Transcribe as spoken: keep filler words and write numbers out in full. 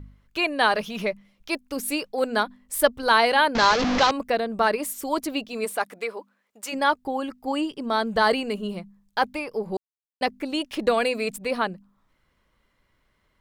ਘਿਣ ਆ ਰਹੀ ਹੈ ਕੀ ਤੁਸੀਂ ਉਨ੍ਹਾਂ ਸਪਲਾਇਰਾਂ ਨਾਲ ਕੰਮ ਕਰਨ ਬਾਰੇ ਸੋਚ ਵੀ ਕਿਵੇਂ ਸਕਦੇ ਹੋ ਜਿੰਨਾਂ ਕੋਲ ਕੋਈ ਇਮਾਨਦਾਰੀ ਨਹੀਂ ਹੈ ਅਤੇ ਉਹ ਨਕਲੀ ਖਿਡੌਣੇ ਵੇਚਦੇ ਹਨ।